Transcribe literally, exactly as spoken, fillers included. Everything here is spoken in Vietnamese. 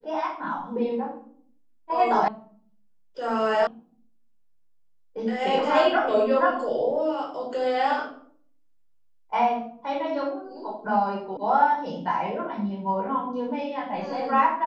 cái app mà ông build đó, thấy thấy tội. Trời ơi, Thì ê, kiểu thấy rất nội dung rất của ok á. ê, thấy nó giống cuộc đời của hiện tại rất là nhiều người đúng không, như mấy à, tài xế Ừ. Grab đó.